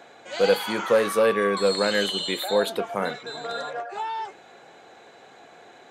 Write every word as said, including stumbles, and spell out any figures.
but a few plays later the runners would be forced to punt.